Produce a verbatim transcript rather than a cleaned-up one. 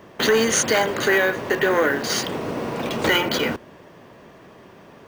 Please stand clear of the doors. Thank you.